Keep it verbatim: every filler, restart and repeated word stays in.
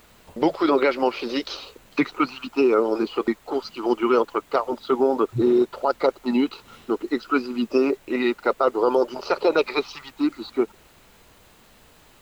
Beaucoup d'engagement physique, d'explosivité. Hein. On est sur des courses qui vont durer entre quarante secondes et trois à quatre minutes. Donc explosivité et être capable vraiment d'une certaine agressivité puisque